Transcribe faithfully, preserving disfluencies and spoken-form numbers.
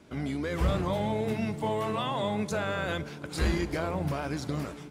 You may run home for a long time. I tell you, God Almighty's gonna